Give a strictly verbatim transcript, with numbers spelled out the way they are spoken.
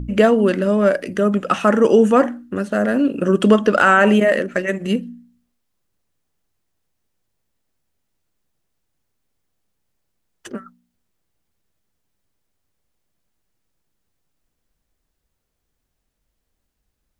الجو اللي هو الجو بيبقى حر اوفر مثلا، الرطوبة بتبقى عالية، الحاجات دي.